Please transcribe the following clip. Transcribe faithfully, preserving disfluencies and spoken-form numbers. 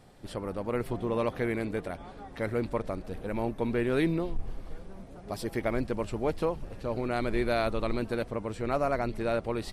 y sobre todo por el futuro de los que vienen detrás, que es lo importante. Queremos un convenio digno, pacíficamente, por supuesto. Esto es una medida totalmente desproporcionada, la cantidad de policías